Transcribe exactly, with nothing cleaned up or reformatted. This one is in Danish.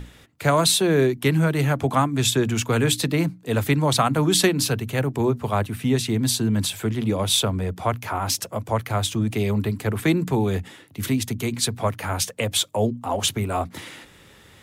Kan også øh, genhøre det her program, hvis øh, du skulle have lyst til det, eller finde vores andre udsendelser. Det kan du både på Radio fires hjemmeside, men selvfølgelig også som øh, podcast, og podcastudgaven, den kan du finde på øh, de fleste gængse podcast-apps og afspillere.